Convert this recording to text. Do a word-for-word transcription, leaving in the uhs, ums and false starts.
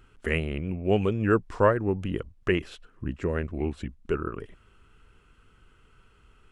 "Vain woman, your pride will be abased," rejoined Wolsey bitterly.